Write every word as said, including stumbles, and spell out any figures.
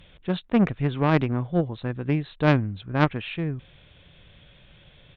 Just think of his riding a horse over these stones without a shoe."